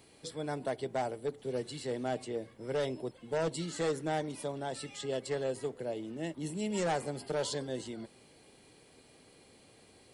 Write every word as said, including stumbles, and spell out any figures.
Wyszły nam takie barwy, które dzisiaj macie w ręku, bo dzisiaj z nami są nasi przyjaciele z Ukrainy i z nimi razem straszymy zimę.